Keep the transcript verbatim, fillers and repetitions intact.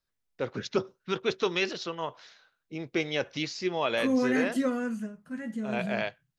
Per questo, per questo mese sono impegnatissimo a leggere. Coraggioso, coraggioso. Eh, eh.